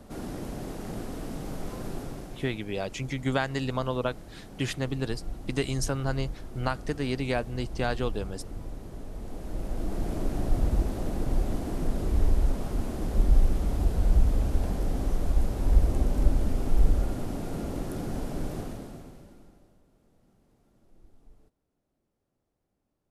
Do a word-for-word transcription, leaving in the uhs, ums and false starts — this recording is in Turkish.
Köy gibi ya. Çünkü güvenli liman olarak düşünebiliriz. Bir de insanın hani nakde de yeri geldiğinde ihtiyacı oluyor mesela.